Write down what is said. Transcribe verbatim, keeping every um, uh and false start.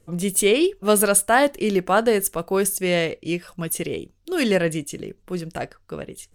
детей возрастает или падает спокойствие их матерей. Ну или родителей, будем так говорить.